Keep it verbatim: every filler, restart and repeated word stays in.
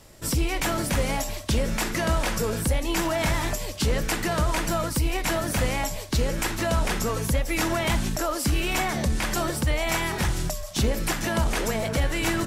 Here goes there, Chip to go, goes anywhere. Chip to go, goes here, goes there. Chip to go, goes everywhere. Goes here, goes there. Chip to go, wherever you